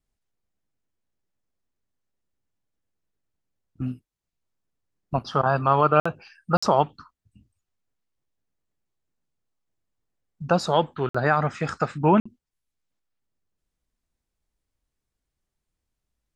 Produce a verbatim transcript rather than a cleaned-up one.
مم. ماتش واحد، ما هو ده ده صعوبته. ده صعوبته اللي هيعرف يخطف جون.